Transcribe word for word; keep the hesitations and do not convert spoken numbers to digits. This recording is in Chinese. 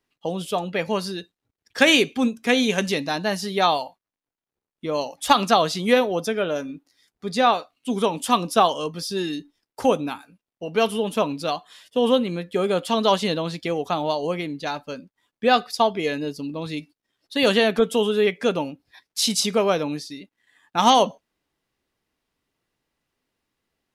红石装备，或者是可以不可以很简单，但是要有创造性，因为我这个人比较注重创造而不是困难，我不要注重创造，所以我说你们有一个创造性的东西给我看的话，我会给你们加分，不要抄别人的什么东西。所以有些人可以做出这些各种奇奇怪怪的东西，然后